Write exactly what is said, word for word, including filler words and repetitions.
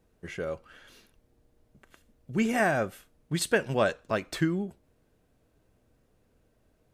show. We have we spent what like two